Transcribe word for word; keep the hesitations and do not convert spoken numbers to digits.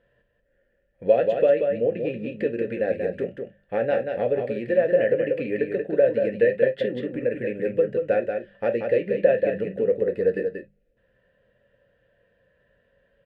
வாஜ்பாய் மோடியை நீக்க விரும்பினார் என்றும், ஆனால் அவருக்கு எதிராக நடவடிக்கை எடுக்கக்கூடாது என்ற கட்சி உறுப்பினர்களின் நிர்பந்தத்தால் அதை கைவிட்டார் என்றும் கூறப்படுகிறது.